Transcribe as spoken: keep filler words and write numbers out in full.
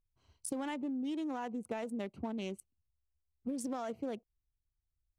So when I've been meeting a lot of these guys in their twenties, first of all, I feel like